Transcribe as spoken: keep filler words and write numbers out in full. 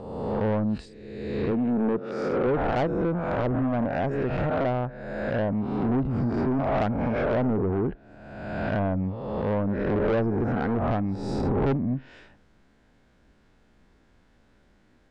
Und irgendwie mit zwölf, dreizehn habe ich mir meine erste Kepler ähm, Multifunktionsbank von Stornio geholt. Ähm, und so eher so ein bisschen angefangen zu pumpen.